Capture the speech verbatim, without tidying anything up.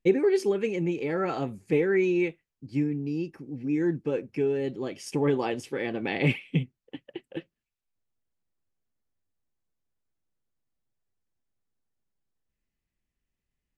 maybe we're just living in the era of very unique, weird, but good, like, storylines for anime.